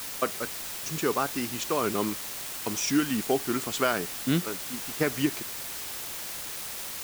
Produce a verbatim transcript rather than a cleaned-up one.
Og, og synes jeg jo bare, at det er historien om, om syrlige frugtøl fra Sverige. Mm. De, de kan virkelig.